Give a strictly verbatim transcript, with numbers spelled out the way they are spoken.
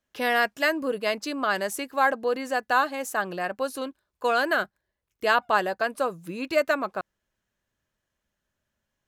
खेळांतल्यान भुरग्यांची मानसीक वाड बरी जाता हें सांगल्यारपसून कळना त्या पालकांचो वीट येता म्हाका.